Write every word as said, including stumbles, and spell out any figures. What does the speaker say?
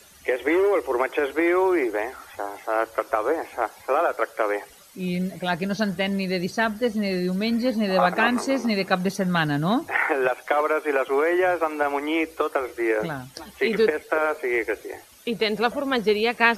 Que és viu, el formatge és viu i bé, s'ha de tractar bé, s'ha de tractar bé. I clar, aquí no s'entén ni de dissabtes, ni de diumenges, ni de vacances, ah, no, no, no. ni de cap de setmana, no? Les cabres i les ovelles han de munyir tots els dies. Clar. Sigui tu... festa, sigui que sigui. I tens la formatgeria a casa?